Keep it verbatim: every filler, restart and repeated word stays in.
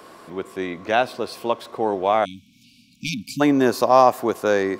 with the gasless flux core wire. You clean this off with a